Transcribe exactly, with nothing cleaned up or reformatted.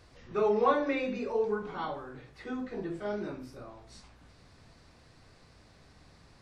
Though one may be overpowered, two can defend themselves.